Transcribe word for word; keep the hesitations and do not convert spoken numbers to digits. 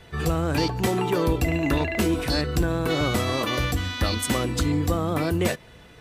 คล้ายมมโยกหมอกปีแคดหน้าตามสมานชีวาเนี่ย